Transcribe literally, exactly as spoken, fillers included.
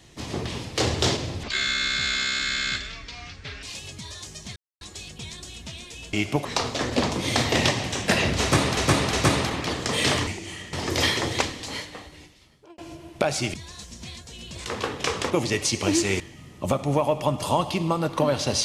Et pourquoi? Pas si vite. Pourquoi vous êtes si pressé? On va pouvoir reprendre tranquillement notre conversation.